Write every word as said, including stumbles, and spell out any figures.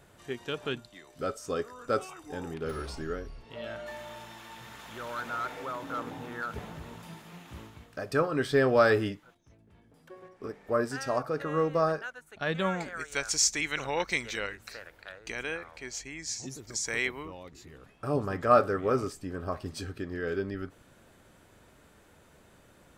Picked up a... That's like, that's enemy diversity, right? Yeah. You're not welcome here. I don't understand why he... Like, why does he talk like a robot? I don't... If that's a Stephen Hawking joke. Get it? Because he's, he's disabled. Oh my god, there was a Stephen Hawking joke in here. I didn't even...